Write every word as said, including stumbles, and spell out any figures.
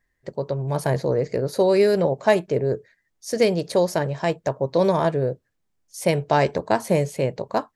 ってこともまさにそうですけど、そういうのを書いてる、すでに調査に入ったことのある先輩とか先生とか、